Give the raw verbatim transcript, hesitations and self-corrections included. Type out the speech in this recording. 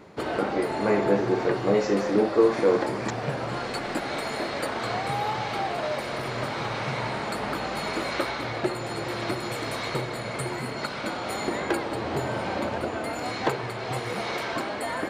Okay, mine is different. Mine says local shellfish.